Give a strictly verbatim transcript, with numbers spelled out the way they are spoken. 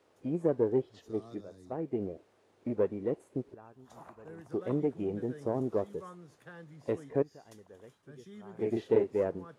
Dieser Bericht spricht über zwei Dinge, über die letzten Plagen und über den zu Ende gehenden Zorn Gottes. Es könnte eine berechtigte Frage gestellt werden,